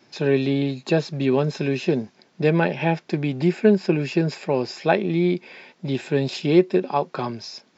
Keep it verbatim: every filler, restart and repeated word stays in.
So really just be one solution. There might have to be different solutions for slightly differentiated outcomes.